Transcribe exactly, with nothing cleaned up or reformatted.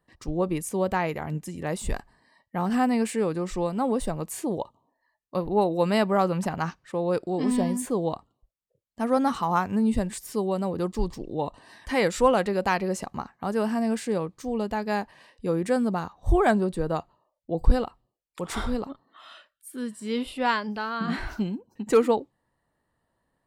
主卧比次卧大一点，你自己来选。然后他那个室友就说那我选个次卧，我我我们也不知道怎么想的，说我我我选一次卧、嗯、他说那好啊，那你选次卧，那我就住主卧。他也说了这个大这个小嘛，然后结果他那个室友住了大概有一阵子吧，忽然就觉得我亏了，我吃亏了，自己选的、嗯、就是说